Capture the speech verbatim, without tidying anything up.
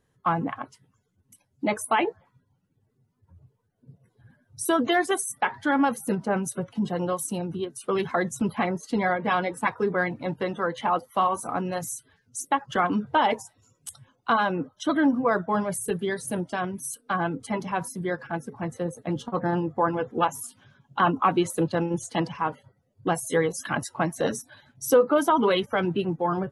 on that. Next slide. So there's a spectrum of symptoms with congenital C M V. It's really hard sometimes to narrow down exactly where an infant or a child falls on this spectrum, but um, children who are born with severe symptoms um, tend to have severe consequences, and children born with less um, obvious symptoms tend to have less serious consequences. So it goes all the way from being born with